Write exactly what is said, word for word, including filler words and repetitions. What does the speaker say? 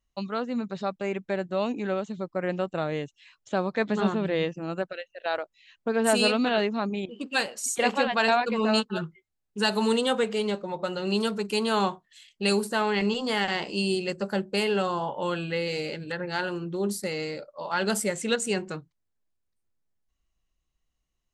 hombros y me empezó a pedir perdón y luego se fue corriendo otra vez. O sea, ¿vos qué pensás sobre Ay, eso? ¿No te parece raro? Porque, o sea, solo sí, me lo pero dijo a mí. es que, pa- Ni siquiera es fue que a la parece chava que como un estaba niño. adelante. O sea, como un niño pequeño, como cuando un niño pequeño le gusta a una niña y le toca el pelo o le, le regala un dulce o algo así, así lo siento.